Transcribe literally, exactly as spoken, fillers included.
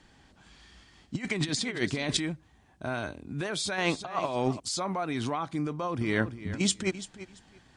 You can just hear it, can't you? Uh, they're saying, uh-oh, somebody's rocking the boat here. These people...